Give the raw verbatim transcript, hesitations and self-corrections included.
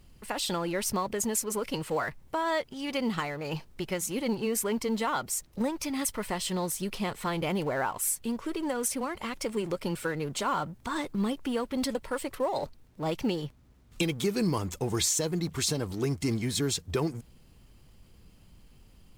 Professional your small business was looking for. But you didn't hire me because you didn't use LinkedIn Jobs. LinkedIn has professionals you can't find anywhere else, including those who aren't actively looking for a new job, but might be open to the perfect role, like me. In a given month, over seventy percent of LinkedIn users don't